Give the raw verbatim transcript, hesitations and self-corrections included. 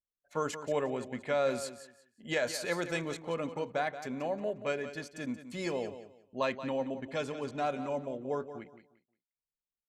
first quarter was because, yes, everything was quote unquote back to normal, but it just didn't feel like normal because it was not a normal work week.